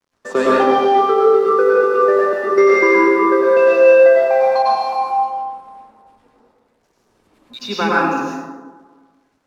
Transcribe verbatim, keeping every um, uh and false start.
一番